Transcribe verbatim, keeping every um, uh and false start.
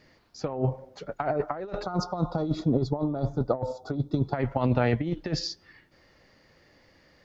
So islet transplantation is one method of treating type one diabetes.